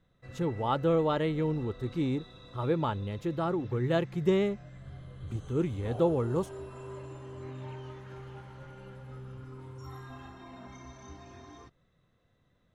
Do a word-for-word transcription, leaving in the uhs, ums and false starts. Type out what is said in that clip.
अशें वादळ वारें येवन वतकीर हांवें मान्न्याचें दार उगडल्यार कितें? भितर येदो व्हडलो